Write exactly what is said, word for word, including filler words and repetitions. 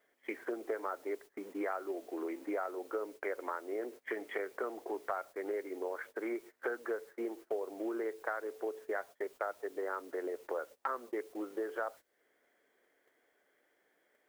și suntem adepții dialogului. Dialogăm permanent și încercăm cu partenerii noștri să găsim formule care pot fi acceptate de ambele părți. Am depus deja